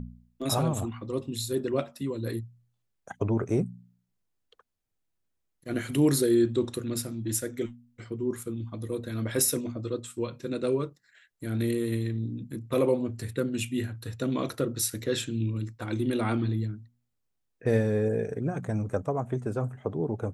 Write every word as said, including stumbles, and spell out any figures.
مثلا في اه المحاضرات مش زي دلوقتي ولا ايه؟ حضور ايه؟ يعني حضور زي الدكتور مثلا بيسجل حضور في المحاضرات. يعني انا بحس المحاضرات في وقتنا دوت يعني الطلبة ما بتهتمش بيها، بتهتم اكتر بالسكاشن والتعليم العملي يعني. آه لا، كان كان طبعا في التزام في الحضور، وكان